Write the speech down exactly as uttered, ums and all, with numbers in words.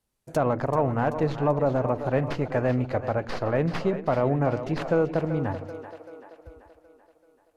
El catàleg raonat és l'obra de referència acadèmica per excel·lència per a un artista determinat.